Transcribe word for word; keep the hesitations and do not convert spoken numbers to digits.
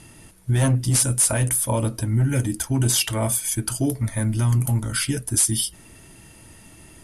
Während dieser Zeit forderte Müller die Todesstrafe für Drogenhändler und engagierte sich